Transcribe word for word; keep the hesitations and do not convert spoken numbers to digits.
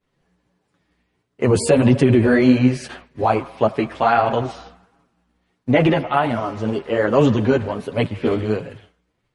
It was seventy-two degrees, white fluffy clouds, negative ions in the air. Those are the good ones that make you feel good.